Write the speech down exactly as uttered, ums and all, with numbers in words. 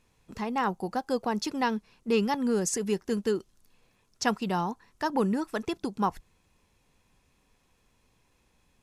thái nào của các cơ quan chức năng để ngăn ngừa sự việc tương tự. Trong khi đó, các bồn nước vẫn tiếp tục mọc